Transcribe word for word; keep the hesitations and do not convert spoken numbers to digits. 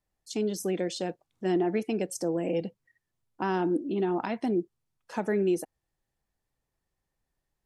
changes leadership, then everything gets delayed. Um, you know, I've been covering these